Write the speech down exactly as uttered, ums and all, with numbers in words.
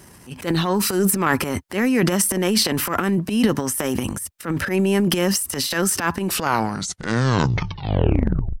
Then Whole Foods Market. They're your destination for unbeatable savings, from premium gifts to show-stopping flowers. And